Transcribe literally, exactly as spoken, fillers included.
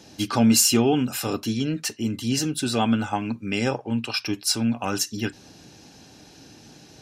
Die Kommission verdient in diesem Zusammenhang mehr Unterstützung als ihr